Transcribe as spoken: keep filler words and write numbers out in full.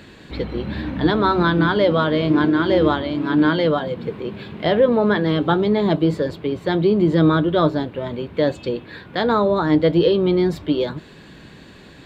ဖြစ်သည်အနမငါနားလဲပါတယ်ငါနားလဲပါတယ်ငါနားလဲပါတယ်ဖြစ်သည် every moment နဲ့ permanent happy space seventeen December twenty twenty Thursday ten hours and thirty-eight minutes p m